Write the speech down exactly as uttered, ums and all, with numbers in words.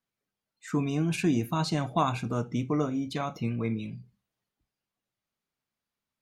署名是以发现化石的迪布勒伊家庭为名。